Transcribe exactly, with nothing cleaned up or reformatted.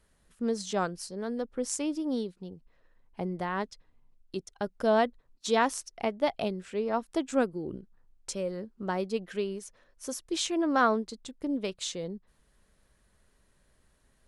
Miss Johnson on the preceding evening, and that it occurred just at the entry of the dragoon, till, by degrees, suspicion amounted to conviction,